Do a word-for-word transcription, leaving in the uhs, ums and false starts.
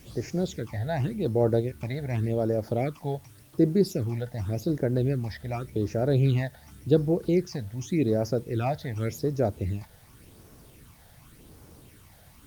Practitioners का कहना है कि बॉर्डर के करीब रहने वाले अफराद को तिब्बी सहूलतें हासिल करने में मुश्किलात पेश आ रही हैं जब वो एक से दूसरी रियासत इलाज के गर्ज से जाते हैं।